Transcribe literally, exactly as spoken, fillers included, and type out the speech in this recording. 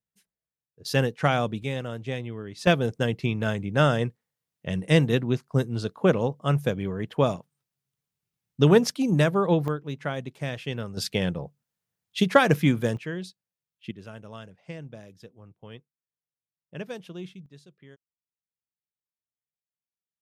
The Senate trial began on January seventh, nineteen ninety-nine, and ended with Clinton's acquittal on February twelfth. Lewinsky never overtly tried to cash in on the scandal. She tried a few ventures. She designed a line of handbags at one point, and eventually she disappeared.